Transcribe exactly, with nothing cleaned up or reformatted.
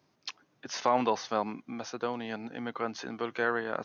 Its founders were Macedonian immigrants in Bulgaria.